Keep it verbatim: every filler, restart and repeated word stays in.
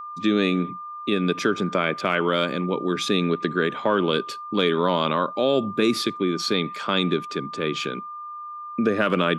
doing in the church in Thyatira and what we're seeing with the great harlot later on are all basically the same kind of temptation. They have an idea